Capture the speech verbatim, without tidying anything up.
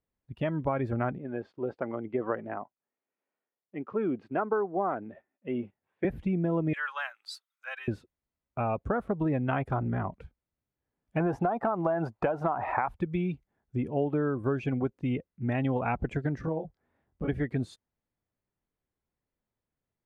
The camera bodies are not in this list I'm going to give right now. Includes, number one, a fifty millimeter lens that is uh, preferably a Nikon mount. And this Nikon lens does not have to be the older version with the manual aperture control, but if you're cons